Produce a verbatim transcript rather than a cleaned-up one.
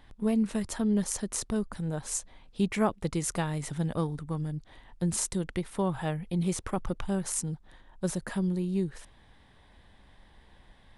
When Vertumnus had spoken thus, he dropped the disguise of an old woman, and stood before her in his proper person, as a comely youth.